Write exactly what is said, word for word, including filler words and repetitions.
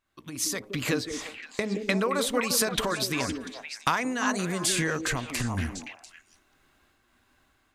sick because, and, and notice what he said towards the end. I'm not even sure Trump can win.